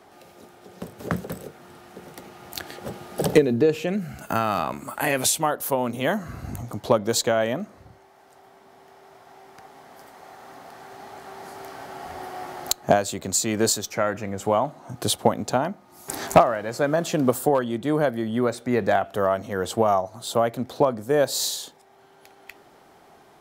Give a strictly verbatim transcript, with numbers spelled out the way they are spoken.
In addition, um, I have a smartphone here. You can plug this guy in. As you can see, this is charging as well at this point in time. Alright, as I mentioned before, you do have your U S B adapter on here as well. So I can plug this